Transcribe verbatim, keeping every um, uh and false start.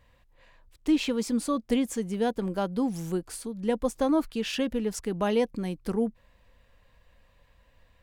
В тысяча восемьсот тридцать девятом году в Иксу для постановки шепелевской балетной труппы